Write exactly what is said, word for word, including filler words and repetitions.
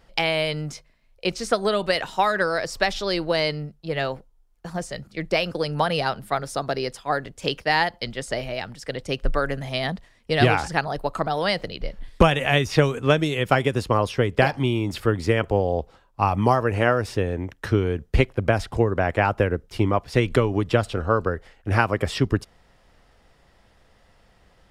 And it's just a little bit harder, especially when, you know, listen, you're dangling money out in front of somebody. It's hard to take that and just say, hey, I'm just going to take the bird in the hand, you know, yeah. which is kind of like what Carmelo Anthony did. But uh, so let me, if I get this model straight, that yeah. means, for example, uh, Marvin Harrison could pick the best quarterback out there to team up, say, go with Justin Herbert and have like a super team.